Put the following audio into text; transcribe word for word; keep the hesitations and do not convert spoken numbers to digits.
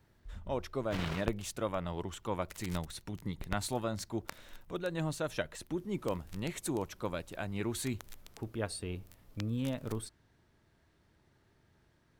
O očkovaní neregistrovanou ruskou vakcínou Sputnik na Slovensku. Podľa neho sa však Sputnikom nechcú očkovať ani Rusi. Kúpia si nie Rusi.